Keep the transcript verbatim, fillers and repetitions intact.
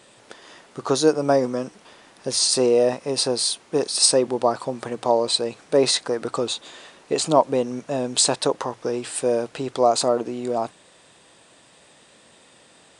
because at the moment, as I see here, it says it's disabled by company policy, basically because it's not been um, set up properly for people outside of the United